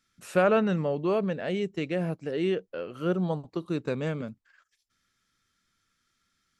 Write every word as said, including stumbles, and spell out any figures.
فعلًا الموضوع من أي اتجاه هتلاقيه غير منطقي تمامًا.